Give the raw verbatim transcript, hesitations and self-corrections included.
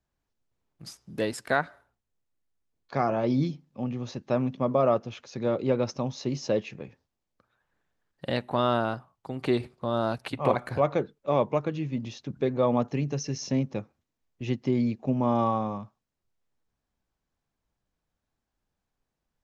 Uns dez k. Cara, aí onde você tá é muito mais barato. Acho que você ga- ia gastar uns seis, sete, velho. É com a. Com o quê? Com a que Ó, placa? placa, ó, placa de vídeo, se tu pegar uma trinta sessenta G T I com uma